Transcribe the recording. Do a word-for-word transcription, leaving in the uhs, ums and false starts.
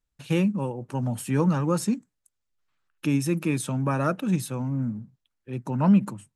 G o promoción, algo así, que dicen que son baratos y son económicos.